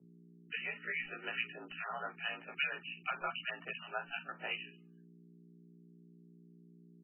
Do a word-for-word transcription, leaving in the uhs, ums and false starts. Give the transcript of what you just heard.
The histories of Michigan town and Panther Village are documented on that number pages.